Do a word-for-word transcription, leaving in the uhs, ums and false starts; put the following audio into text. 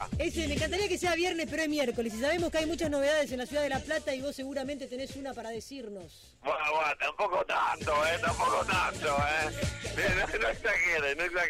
Ese, me encantaría que sea viernes, pero es miércoles. Y sabemos que hay muchas novedades en la ciudad de La Plata y vos seguramente tenés una para decirnos. Bueno, bueno, tampoco tanto, eh, tampoco tanto, eh. No, no exageres, no exageres.